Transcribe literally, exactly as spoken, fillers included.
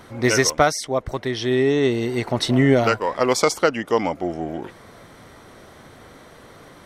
des D'accord. espaces soient protégés et, et continuent à... D'accord. Alors ça se traduit comment pour vous ?